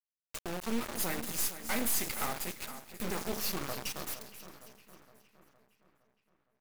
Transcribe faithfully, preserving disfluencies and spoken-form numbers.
Foren seien dies einzigartig in der Hochschullandschaft.